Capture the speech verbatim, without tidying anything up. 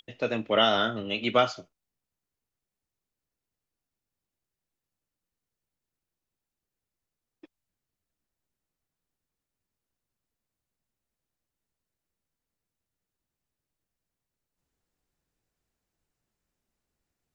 esta temporada, ¿eh? Un equipazo.